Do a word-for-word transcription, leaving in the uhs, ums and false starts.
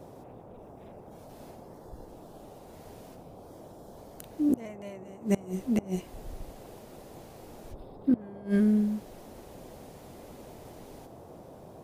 네네네. 네. 음.